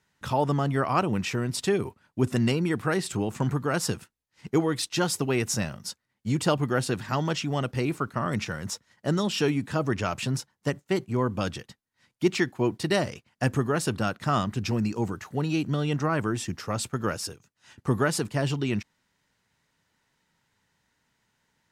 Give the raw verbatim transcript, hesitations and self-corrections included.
Call them on your auto insurance too with the Name Your Price tool from Progressive. It works just the way it sounds. You tell Progressive how much you want to pay for car insurance, and they'll show you coverage options that fit your budget. Get your quote today at Progressive dot com to join the over twenty-eight million drivers who trust Progressive. Progressive Casualty Insurance.